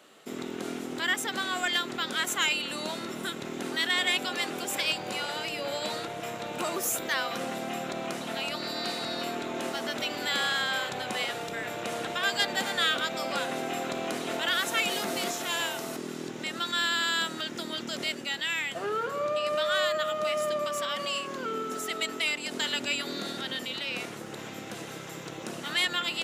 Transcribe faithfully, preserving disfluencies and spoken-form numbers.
Para sa mga walang pang-asylum, nare-recommend ko sa inyo yung Ghost Town ngayong patating na November. Napakaganda na, nakakatuwa. Parang asylum din siya. May mga multo-multo din, ganun. Yung iba nga, nakapwesto pa sa ano eh. Sa sementeryo talaga yung ano nila eh. Mamaya makikita